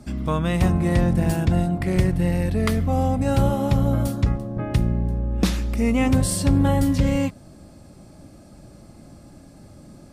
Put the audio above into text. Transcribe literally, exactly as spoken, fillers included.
봄의 향기를 담은 그대를 보며 그냥 웃음만 짓